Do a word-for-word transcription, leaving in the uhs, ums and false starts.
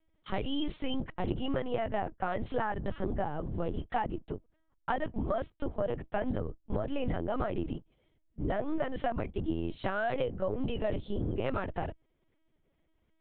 ಹಳಿ ಸಿಂಕ್ ಅಡಿಗೆ ಮನೆಯಾಗ ಕಾಣಿಸ್ಲಾರ್ದ ಹಂಗ ವೈಕಾಗಿತ್ತು. ಅದಕ್ಕೆ ಮಸ್ತ್ ಹೊರಗೆ ತಂದು ಮೊದಲಿನ ಹಂಗ ಮಾಡಿರಿ. ನಂಗೆ ಅನ್ಸ ಮಟ್ಟಿಗೆ ಶಾಣೆ ಗೌಂಡಿಗಳು ಹಿಂಗೆ ಮಾಡ್ತಾರೆ.